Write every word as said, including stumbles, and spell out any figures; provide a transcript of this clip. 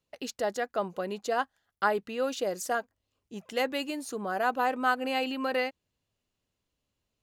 इश्टाच्या कंपनीच्या I. P. ओ. शॅर्सांक इतले बेगीन सुमराभायर मागणी आयली मरे.